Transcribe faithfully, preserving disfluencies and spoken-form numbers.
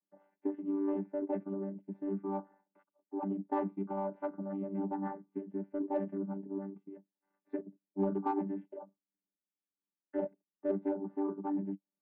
就是因为存在这个问题，所以说我们再提高它可能也没有办法解决存在这个很多问题。所以我的观点就是这样。对，对，所以我的观点就是